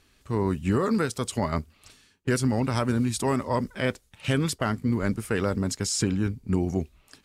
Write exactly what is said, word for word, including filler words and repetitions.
på Euroinvestor, tror jeg. Her til morgen, der har vi nemlig historien om, at Handelsbanken nu anbefaler, at man skal sælge Novo.